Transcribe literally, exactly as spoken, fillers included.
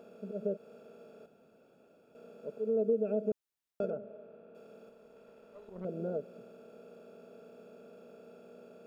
وكل بدعة ضلالة. أيها الناس،